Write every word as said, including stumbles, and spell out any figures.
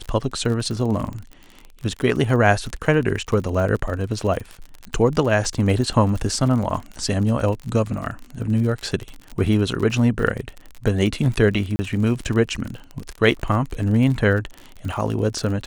public services alone. He was greatly harassed with creditors toward the latter part of his life. Toward the last, he made his home with his son-in-law, Samuel L. Gouverneur of New York City, where he was originally buried. But in eighteen thirty, he was removed to Richmond with great pomp and reinterred in Hollywood Cemetery.